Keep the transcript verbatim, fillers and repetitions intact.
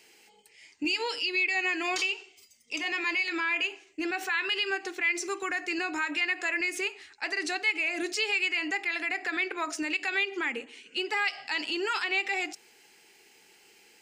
ನೀವು ಈ ವಿಡಿಯೋನ ನೋಡಿ ಇದನ್ನು ಮನೆಯಲ್ಲಿ ಮಾಡಿ ನಿಮ್ಮ ಫ್ಯಾಮಿಲಿ ಮತ್ತು ಫ್ರೆಂಡ್ಸ್ಗೂ ಕೂಡ ತಿನ್ನೋ ಭಾಗ್ಯನ ಕರುಣಿಸಿ. ಅದರ ಜೊತೆಗೆ ರುಚಿ ಹೇಗಿದೆ ಅಂತ ಕೆಳಗಡೆ ಕಮೆಂಟ್ ಬಾಕ್ಸ್ನಲ್ಲಿ ಕಮೆಂಟ್ ಮಾಡಿ. ಇಂತಹ ಇನ್ನೂ ಅನೇಕ ಹೆಚ್ಚು